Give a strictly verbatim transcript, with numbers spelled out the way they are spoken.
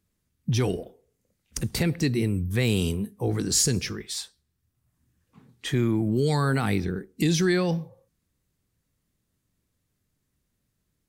Joel, attempted in vain over the centuries to warn either Israel